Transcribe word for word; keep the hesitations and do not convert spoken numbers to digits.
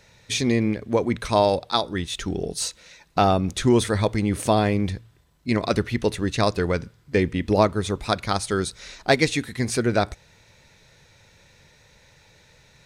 In what we'd call outreach tools, um, tools for helping you find, you know, other people to reach out there, whether they be bloggers or podcasters. I guess you could consider that